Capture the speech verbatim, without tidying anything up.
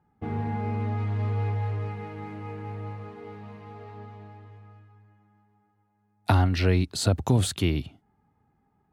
Andrzej Sapkowski.